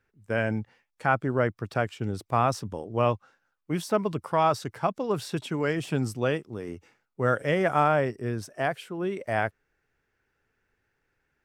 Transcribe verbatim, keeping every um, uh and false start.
then copyright protection is possible. Well, we've stumbled across a couple of situations lately where A I is actually acting